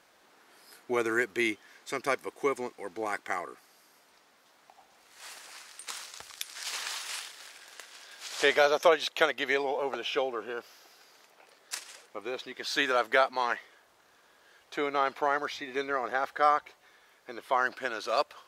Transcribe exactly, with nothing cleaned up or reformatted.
whether it be some type of equivalent or black powder. Okay guys, I thought I'd just kind of give you a little over the shoulder here of this, and you can see that I've got my two oh nine primer seated in there on half cock, and the firing pin is up